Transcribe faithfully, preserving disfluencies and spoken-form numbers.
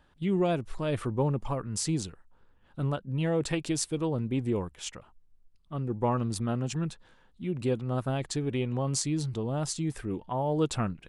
You write a play for Bonaparte and Caesar, and let Nero take his fiddle and be the orchestra. Under Barnum's management, you'd get enough activity in one season to last you through all eternity.